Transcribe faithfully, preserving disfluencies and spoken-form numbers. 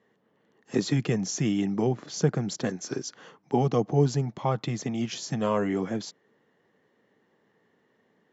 As you can see, in both circumstances, both opposing parties in each scenario have